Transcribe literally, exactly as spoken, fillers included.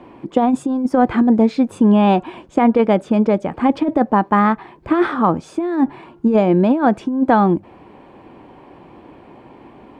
专心做他们的事情。诶，像这个牵着脚踏车的爸爸，他好像也没有听懂